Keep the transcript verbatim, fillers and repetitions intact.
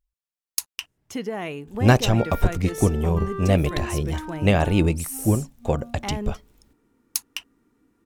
Nachamo aputh gi kuon nyoro ne mit ahinya. Ne ariwe gi kuon kod atipa.